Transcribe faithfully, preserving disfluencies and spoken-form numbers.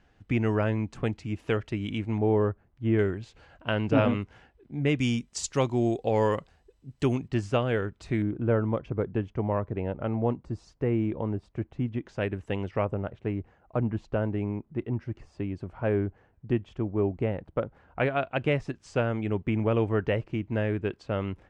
been around twenty, thirty, even more years, and mm-hmm. um, maybe struggle or don't desire to learn much about digital marketing and, and want to stay on the strategic side of things rather than actually understanding the intricacies of how digital will get. But I, I, I guess it's um, you know been well over a decade now that um,